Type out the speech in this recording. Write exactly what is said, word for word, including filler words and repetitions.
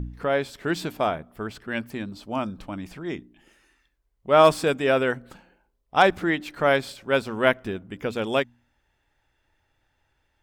Christ crucified, First Corinthians one twenty-three. Well, said the other, I preach Christ resurrected because I like